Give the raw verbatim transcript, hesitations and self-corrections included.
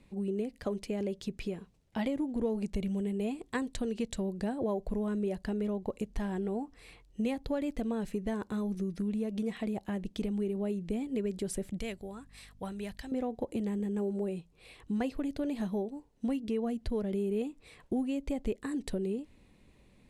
Gwine kaunti ya Laikipia. Arĩ rungu rwa ũgitĩri mũnene, Anton Gitonga wa ũkũrũ wa mĩaka mĩrongo ĩtano nĩ atwarĩte maabithaa a ũthuthuria nginya harĩa athikire mwĩrĩ wa ithe nĩwe Joseph Ndegwa wa mĩaka mĩrongo ĩnana na ũmwe. Maihũrĩtwo nĩ hahũ, mũingĩ wa itũũra rĩrĩ ugĩte atĩ Anthony